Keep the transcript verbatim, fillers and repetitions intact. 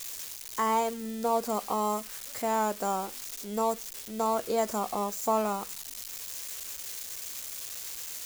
I'm not a creator, not not yet a follower.